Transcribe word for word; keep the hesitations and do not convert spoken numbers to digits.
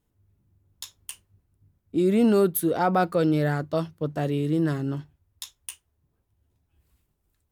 iri na otu agbakọnyere atọ pụtara iri na anọ.